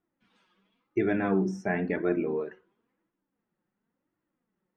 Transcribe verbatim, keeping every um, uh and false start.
Ivanov sank ever lower.